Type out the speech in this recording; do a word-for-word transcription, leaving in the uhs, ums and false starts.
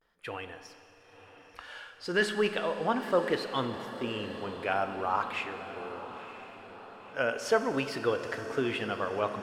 Join us. So this week, I want to focus on the theme, when God rocks your world. Uh, several weeks ago at the conclusion of our Welcome